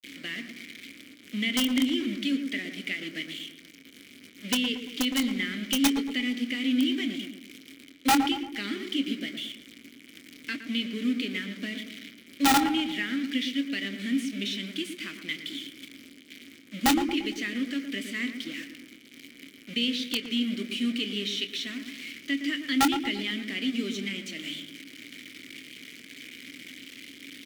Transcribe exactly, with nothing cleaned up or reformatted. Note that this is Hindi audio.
बाद नरेंद्र ही उनके उत्तराधिकारी बने। वे केवल नाम के ही उत्तराधिकारी नहीं बने, उनके काम के भी बने। अपने गुरु के नाम पर उन्होंने रामकृष्ण परमहंस मिशन की स्थापना की, गुरु के विचारों का प्रसार किया, देश के दीन दुखियों के लिए शिक्षा तथा अन्य कल्याणकारी योजनाएं चलाई।